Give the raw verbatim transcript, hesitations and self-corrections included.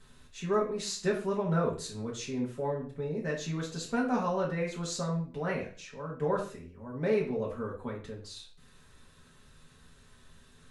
She wrote me stiff little notes in which she informed me that she was to spend the holidays with some Blanche or Dorothy or Mabel of her acquaintance.